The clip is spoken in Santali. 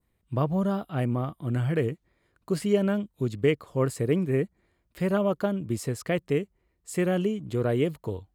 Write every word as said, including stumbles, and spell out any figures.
ᱵᱟᱵᱚᱨᱟᱜ ᱟᱭᱢᱟ ᱚᱱᱚᱬᱦᱮ ᱠᱩᱥᱤᱭᱟᱱᱟᱜ ᱩᱡᱵᱮᱠ ᱦᱚᱲ ᱥᱮᱨᱮᱧ ᱨᱮ ᱯᱷᱮᱨᱟᱣ ᱟᱠᱟᱱ, ᱵᱤᱥᱮᱥ ᱠᱟᱭᱛᱮ ᱥᱮᱨᱟᱞᱤ ᱡᱳᱨᱟᱭᱮᱵᱷ ᱠᱚ ᱾